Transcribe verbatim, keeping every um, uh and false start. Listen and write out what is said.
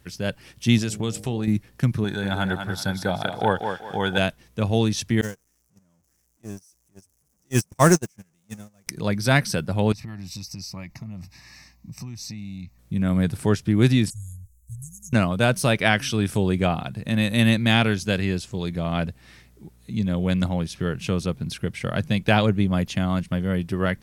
that Jesus was fully, completely, one hundred percent God, or or that the Holy Spirit, you know, is is is part of the Trinity. You know, like like Zach said, the Holy Spirit is just this like kind of floofy, you know, may the Force be with you. No, that's like actually fully God, and it and it matters that He is fully God. You know, when the Holy Spirit shows up in Scripture, I think that would be my challenge, my very direct